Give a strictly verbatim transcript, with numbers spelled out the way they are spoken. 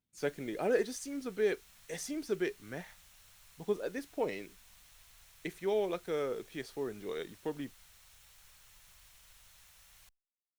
Secondly, I don't, it just seems a bit. It seems a bit meh, because at this point, if you're like a P S four enjoyer, you've probably